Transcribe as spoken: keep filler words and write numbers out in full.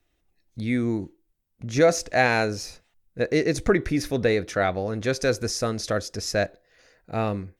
you just as it's a pretty peaceful day of travel, and just as the sun starts to set, um,